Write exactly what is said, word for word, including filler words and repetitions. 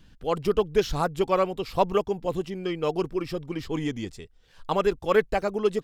পর্যটকদের সাহায্য করার মতো সবরকম পথচিহ্নই নগর পরিষদগুলি সরিয়ে দিয়েছে। আমাদের করের টাকাগুলো যে